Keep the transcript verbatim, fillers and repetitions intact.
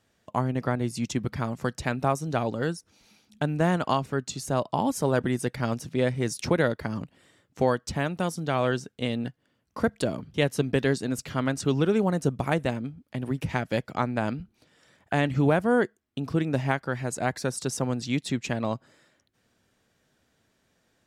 Ariana Grande's YouTube account for ten thousand dollars and then offered to sell all celebrities' accounts via his Twitter account for ten thousand dollars in crypto. He had some bidders in his comments who literally wanted to buy them and wreak havoc on them. And whoever, including the hacker, has access to someone's YouTube channel